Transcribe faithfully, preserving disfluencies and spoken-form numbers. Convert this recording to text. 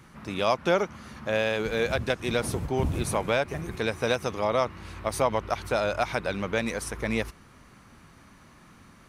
تياتر أدت إلى سقوط إصابات، يعني ثلاثة غارات أصابت أحد المباني السكنية.